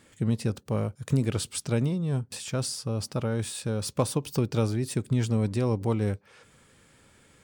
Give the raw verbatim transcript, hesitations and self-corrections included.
комитет по книгораспространению. Сейчас стараюсь способствовать развитию книжного дела более